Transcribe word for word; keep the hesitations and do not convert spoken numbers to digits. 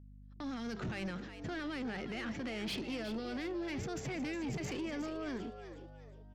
Oh, I want to cry now. So my mom is like, then after that she eat alone. Then like so sad, didn't recess you eat alone.